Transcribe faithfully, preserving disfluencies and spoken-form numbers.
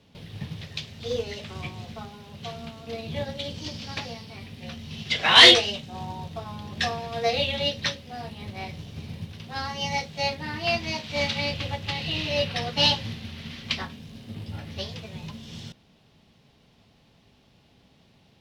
Czekaj!